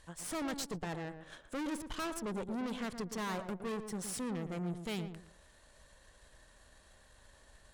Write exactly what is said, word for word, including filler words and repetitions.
So much the better, for it is possible that you may have to die a great deal sooner than you think.